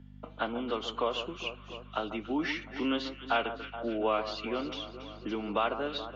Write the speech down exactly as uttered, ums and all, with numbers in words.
En un dels cossos, el dibuix d'unes arcuacions llombardes